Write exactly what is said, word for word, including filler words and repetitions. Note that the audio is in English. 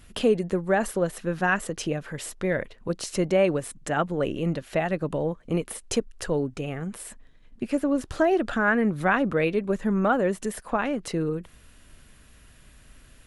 indicated the restless vivacity of her spirit, which today was doubly indefatigable in its tiptoe dance, because it was played upon and vibrated with her mother's disquietude.